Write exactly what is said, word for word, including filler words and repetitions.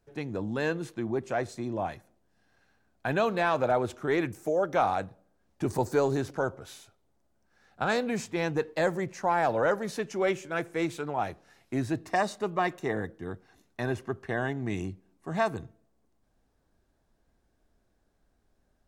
the lens through which I see life. I know now that I was created for God to fulfill His purpose. I understand that every trial or every situation I face in life is a test of my character and is preparing me for heaven.